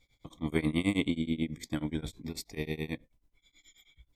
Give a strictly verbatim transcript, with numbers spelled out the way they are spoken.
вдъхновение и бихте могли да, да сте